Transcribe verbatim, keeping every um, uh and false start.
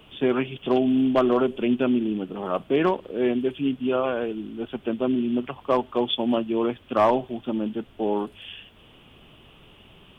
se registró un valor de treinta milímetros, ¿verdad? Pero eh, en definitiva el de setenta milímetros causó mayor estrago justamente por